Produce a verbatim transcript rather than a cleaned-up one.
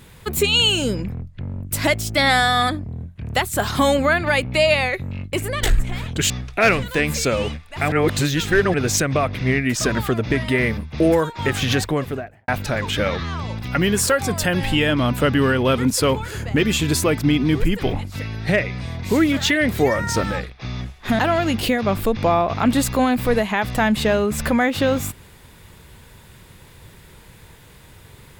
Team. Touchdown. That's a home run right there. Isn't that a ten? I don't think so. I don't know. Does your spirit go to the Sembach Community Center for the big game, or if she's just going for that halftime show? I mean, it starts at ten p.m. on February eleventh, so maybe she just likes meeting new people. Hey, who are you cheering for on Sunday? I don't really care about football. I'm just going for the halftime shows, commercials.